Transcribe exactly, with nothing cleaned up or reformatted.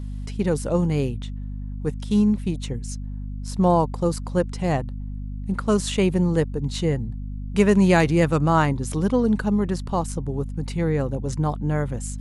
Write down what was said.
Tito's own age, with keen features, small, close-clipped head, and close-shaven lip and chin, given the idea of a mind as little encumbered as possible with material that was not nervous.